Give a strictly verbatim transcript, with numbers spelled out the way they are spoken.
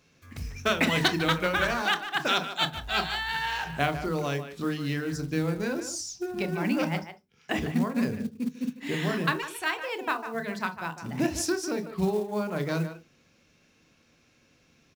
I'm like, you don't know that. After like three years of doing this. Good morning, Ed. Good morning. Good morning. I'm excited about what we're going to talk about today. This is a cool one. I got